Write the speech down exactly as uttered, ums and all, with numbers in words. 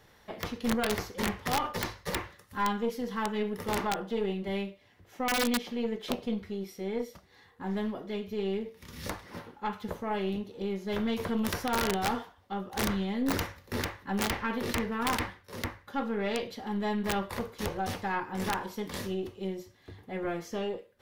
chicken roast in a pot, and this is how they would go about doing. They fry initially the chicken pieces, and then what they do after frying is they make a masala of onions and then add it to that, cover it, and then they'll cook it like that, and that essentially is a roast. So